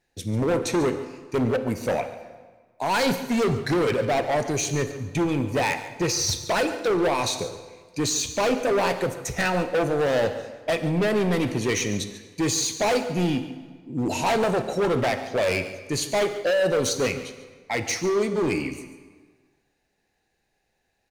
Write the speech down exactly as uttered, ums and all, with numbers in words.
There's more to it than what we thought. I feel good about Arthur Smith doing that, despite the roster, despite the lack of talent overall at many, many positions, despite the high-level quarterback play, despite all those things. I truly believe